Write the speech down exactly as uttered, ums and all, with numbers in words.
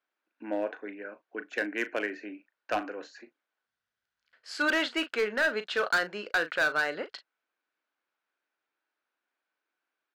ਮੌਤ ਹੋਈ ਆ ਉਹ ਚੰਗੇ ਭਲੇ ਸੀ, ਤੰਦਰੁਸਤ ਸੀ। ਸੂਰਜ ਦੀ ਕਿਰਨਾਂ ਵਿੱਚੋਂ ਆਂਦੀ ਅਲਟਰਾਵਾਇਲਟ